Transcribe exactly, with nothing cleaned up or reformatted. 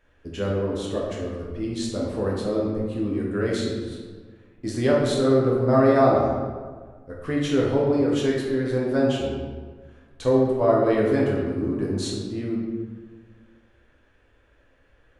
The general structure of the piece, and for its own peculiar graces, is the episode of Mariana, a creature wholly of Shakespeare's invention, told by way of interlude in subdued